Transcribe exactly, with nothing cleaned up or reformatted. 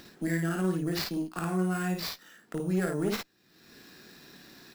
we are not only risking our lives, but we are risking